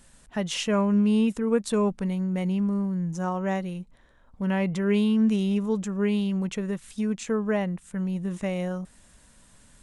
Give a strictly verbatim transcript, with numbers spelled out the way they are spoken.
had shown me through its opening many moons already, when I dreamed the evil dream which of the future rent for me the veil.